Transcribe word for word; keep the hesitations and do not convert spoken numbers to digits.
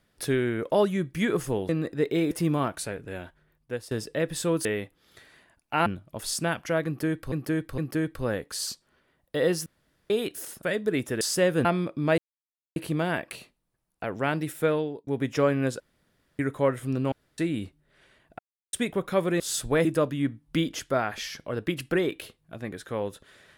To all you beautiful in the eighty marks out there, this is episode eight of Snapdragon Duplex, Duplex, Duplex. It is eighth of February today, seven. I'm Mikey Mac. Uh, Randy Phil will be joining us. He recorded from the North Sea. Uh, this week we're covering Sweaty W Beach Bash, or the Beach Break, I think it's called.